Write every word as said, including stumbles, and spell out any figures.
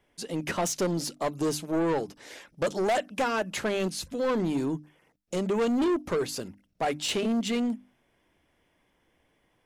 and customs of this world, but let God transform you into a new person by changing